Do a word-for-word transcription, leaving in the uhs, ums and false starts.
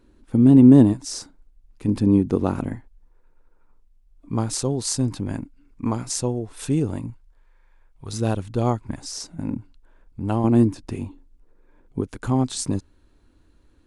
For many minutes, continued the latter, my sole sentiment, my sole feeling, was that of darkness and non-entity, with the consciousness